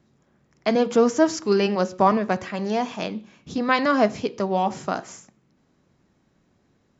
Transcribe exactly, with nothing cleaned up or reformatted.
And if Joseph Schooling was born with a tinier hand he might not have hit the wall first